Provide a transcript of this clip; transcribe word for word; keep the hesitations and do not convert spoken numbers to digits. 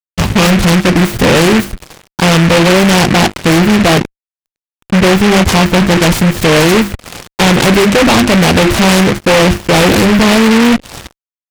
can come for these stories. Um, they're really not that crazy, but those are the type of depression stories. Um, I did go back another time for flight anxiety.